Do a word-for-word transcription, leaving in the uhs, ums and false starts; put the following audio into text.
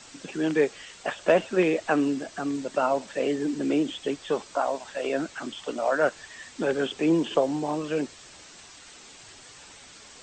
the community, especially in, in the Ballafay, the main streets of Ballafay and, and Stranraer. Now, there's been some monitoring